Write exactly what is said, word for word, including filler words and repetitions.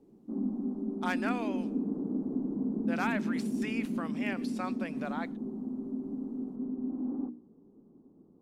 I know that I have received from him something that I